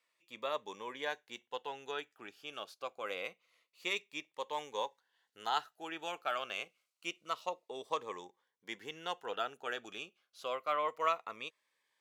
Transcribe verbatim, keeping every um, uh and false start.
কিবা বনৰীয়া কীট-পতংগই কৃষি নষ্ট কৰে, সেই কীট-পতংগক নাশ কৰিবৰ কাৰণে কীটনাশক ঔষধৰো বিভিন্ন প্ৰদান কৰে বুলি চৰকাৰৰ পৰা আমি